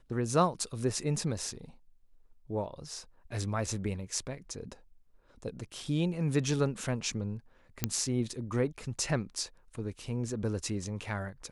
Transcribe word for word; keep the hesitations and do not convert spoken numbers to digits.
The result of this intimacy was, as might have been expected, that the keen and vigilant Frenchman conceived a great contempt for the king's abilities and character.